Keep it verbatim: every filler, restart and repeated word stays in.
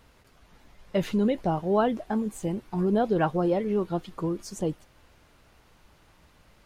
Elle fut nommée par Roald Amundsen en l'honneur de la Royal Geographical Society.